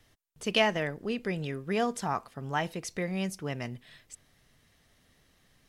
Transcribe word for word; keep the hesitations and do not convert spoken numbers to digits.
Together, we bring you real talk from life-experienced women.